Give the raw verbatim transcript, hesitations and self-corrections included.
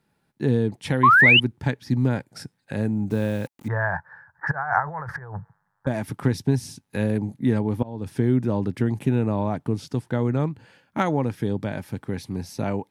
uh, cherry flavoured Pepsi Max. And uh, yeah, I, I want to feel better for Christmas, um, you know, with all the food, all the drinking and all that good stuff going on. I want to feel better for Christmas. So